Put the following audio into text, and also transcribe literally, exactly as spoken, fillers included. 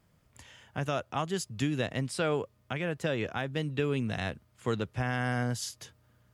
I thought, I'll just do that. And so I got to tell you, I've been doing that for the past